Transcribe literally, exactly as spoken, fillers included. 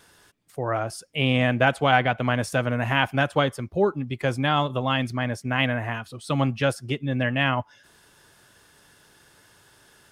for us. And that's why I got the minus seven and a half. And that's why it's important, because now the line's minus nine and a half. So if someone just getting in there now,